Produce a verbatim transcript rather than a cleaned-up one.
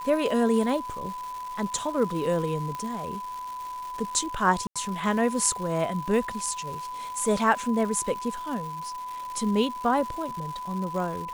Very early in April, and tolerably early in the day, the two parties from Hanover Square and Berkeley Street set out from their respective homes to meet by appointment on the road.